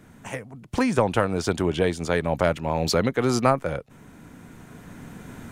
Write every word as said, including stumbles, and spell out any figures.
Hey, please don't turn this into a Jason's hating on Patrick Mahomes segment, because this is not that.